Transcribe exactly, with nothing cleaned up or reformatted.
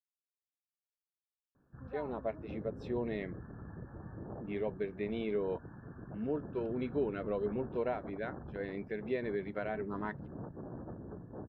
C'è una partecipazione di Robert De Niro molto un'icona proprio, molto rapida, cioè interviene per riparare una macchina